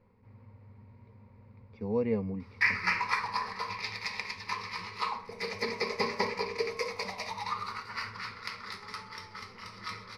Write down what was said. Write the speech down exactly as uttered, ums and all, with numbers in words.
Теория мультика.